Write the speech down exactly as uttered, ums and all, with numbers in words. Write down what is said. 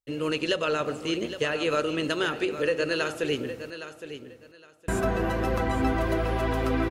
ඉන්න ඕනේ කියලා බලාපොරොත්තු වෙන්නේ. එයාගේ වරුමෙන් තමයි අපි වැඩ කරන ලාස්ට් වෙලේ ඉන්නේ.